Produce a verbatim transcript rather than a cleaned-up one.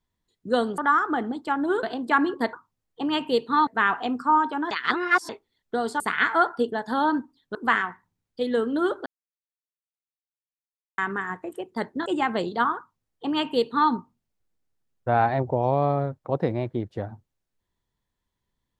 Gừng, sau đó mình mới cho nước, rồi em cho miếng thịt, em nghe kịp không? Vào em kho cho nó chả, rồi sau xả ớt thiệt là thơm vào, thì lượng nước là mà cái cái thịt nó cái gia vị đó, em nghe kịp không? Dạ em có có thể nghe kịp chưa?